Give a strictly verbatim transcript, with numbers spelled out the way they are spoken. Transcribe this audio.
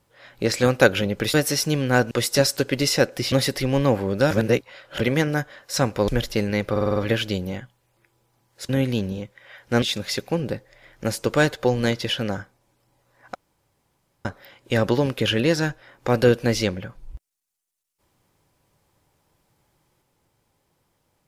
Если он также не присоединяется с ним на спустя сто пятьдесят тысяч, носит ему новый удар, Вендей одновременно сам получит смертельные повреждения. С одной линии на начальных секунды наступает полная тишина, и обломки железа падают на землю.